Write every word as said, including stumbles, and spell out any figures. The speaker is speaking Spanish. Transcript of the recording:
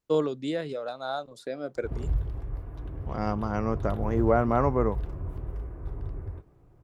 todos los días y ahora nada, no sé, me perdí. Ah, mano, estamos igual, mano, pero